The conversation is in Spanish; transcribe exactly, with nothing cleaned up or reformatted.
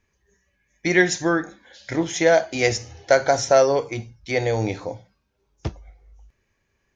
Petersburg, Rusia y está casado y tiene un hijo.